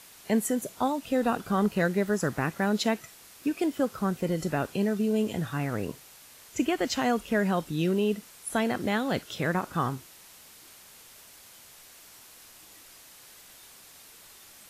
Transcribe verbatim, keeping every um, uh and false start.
And since all Care dot com caregivers are background checked, you can feel confident about interviewing and hiring. To get the child care help you need, sign up now at Care dot com.